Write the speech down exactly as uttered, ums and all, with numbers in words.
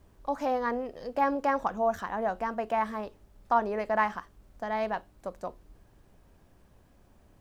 โอเคงั้นแก้มแก้มขอโทษค่ะแล้วเดี๋ยวแก้มไปแก้ให้ตอนนี้เลยก็ได้ค่ะจะได้แบบจบๆ